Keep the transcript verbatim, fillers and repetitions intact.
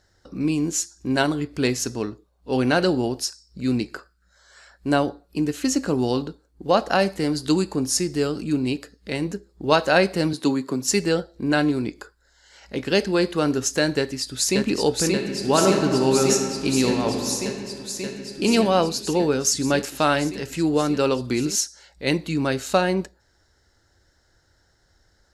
means non-replaceable, or in other words, unique. Now, in the physical world, what items do we consider unique and what items do we consider non-unique? A great way to understand that is to simply open one of the drawers in your house. In your house drawers you might find a few one dollar bills and you might find